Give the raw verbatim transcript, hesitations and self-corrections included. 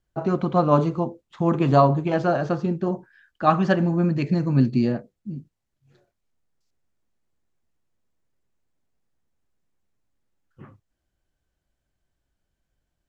आते हो तो थोड़ा लॉजिक को छोड़ के जाओ, क्योंकि ऐसा ऐसा सीन तो काफी सारी मूवी में देखने को मिलती है।